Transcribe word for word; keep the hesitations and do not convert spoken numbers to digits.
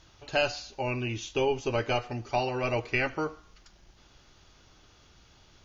tests on these stoves that I got from Colorado Camper.